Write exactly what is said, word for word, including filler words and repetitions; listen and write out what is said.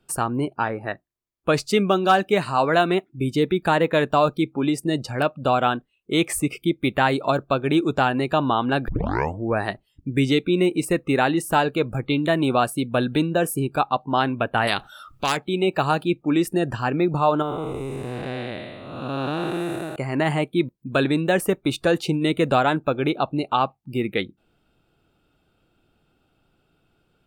सामने आए हैं। पश्चिम बंगाल के हावड़ा में बीजेपी कार्यकर्ताओं की पुलिस ने झड़प दौरान एक सिख की पिटाई और पगड़ी उतारने का मामला हुआ है। बीजेपी ने इसे तिरालीस साल के भटिंडा निवासी बलबिंदर सिंह का अपमान बताया। पार्टी ने कहा कि पुलिस ने धार्मिक भावनाओं कहना है कि बलविंदर से पिस्टल छीनने के दौरान पगड़ी अपने आप गिर गई।